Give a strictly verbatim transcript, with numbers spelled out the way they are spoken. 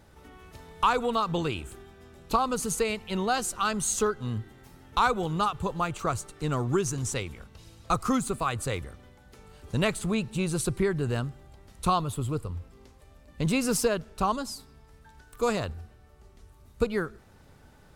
I will not believe. Thomas is saying, unless I'm certain, I will not put my trust in a risen Savior, a crucified Savior. The next week, Jesus appeared to them. Thomas was with them. And Jesus said, Thomas, go ahead. Put your